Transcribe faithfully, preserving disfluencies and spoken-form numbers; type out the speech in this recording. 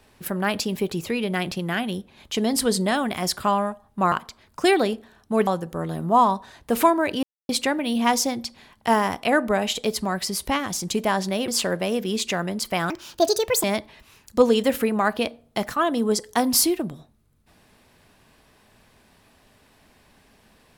From nineteen fifty-three to nineteen ninety, Chemnitz was known as Karl Marx. Clearly, more than the Berlin Wall, the former East Germany hasn't uh, airbrushed its Marxist past. In two thousand eight, a survey of East Germans found fifty-two percent believed the free market economy was unsuitable.